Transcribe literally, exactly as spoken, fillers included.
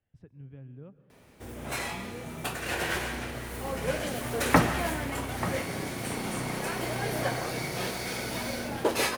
cette nouvelle-là.